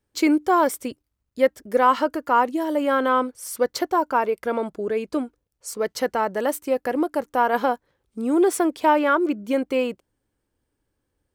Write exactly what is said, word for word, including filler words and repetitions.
चिन्ता अस्ति यत् ग्राहककार्यालयानां स्वच्छताकार्यक्रमं पूरयितुं स्वच्छतादलस्य कर्मकर्तारः न्यूनसङ्ख्यायां विद्यन्ते इति।